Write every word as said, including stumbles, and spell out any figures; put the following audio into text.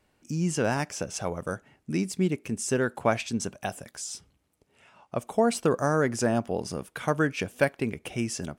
Ease of access, however, leads me to consider questions of ethics. Of course, there are examples of coverage affecting a case in a